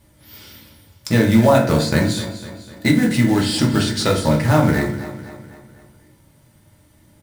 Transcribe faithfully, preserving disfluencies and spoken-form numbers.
You know, you want those things. Even if you were super successful in comedy,